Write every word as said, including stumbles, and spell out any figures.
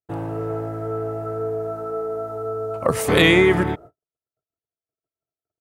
Our favorite